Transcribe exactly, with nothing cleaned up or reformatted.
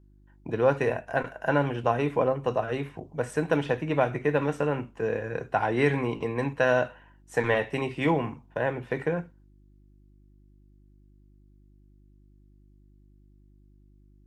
دلوقتي انا انا مش ضعيف ولا انت ضعيف، بس انت مش هتيجي بعد كده مثلا ت- تعايرني ان انت سمعتني في يوم، فاهم الفكرة؟